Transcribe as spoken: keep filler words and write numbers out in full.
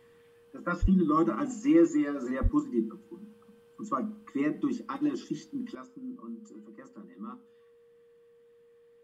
dass das viele Leute als sehr, sehr, sehr positiv empfunden haben. Und zwar quer durch alle Schichten, Klassen und äh, Verkehrsteilnehmer.